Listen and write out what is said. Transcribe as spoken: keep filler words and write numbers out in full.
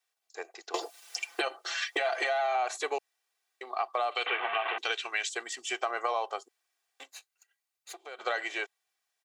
ten titul. Jo, já, já s tebou a práve to mám na tom treťom mieste. Myslím si, že tam je veľa otázník. Super, Dragič, že